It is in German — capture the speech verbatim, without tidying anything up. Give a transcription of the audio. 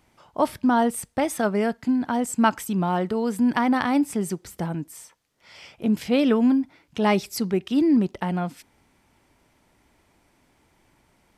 oftmals besser wirken als Maximaldosen einer Einzelsubstanz. Empfehlungen, gleich zu Beginn mit einer